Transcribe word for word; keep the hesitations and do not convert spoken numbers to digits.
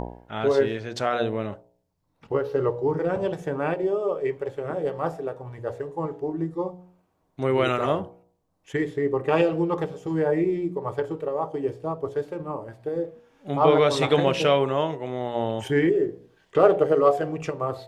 Ah, sí, Pues, ese chaval es bueno. pues se le ocurre en el escenario impresionante y además la comunicación con el público Muy bueno, brutal. ¿no? Sí, sí, porque hay algunos que se sube ahí como a hacer su trabajo y ya está. Pues este no, este Un habla poco con así la como gente. show, ¿no? Como... Sí, claro, entonces lo hace mucho más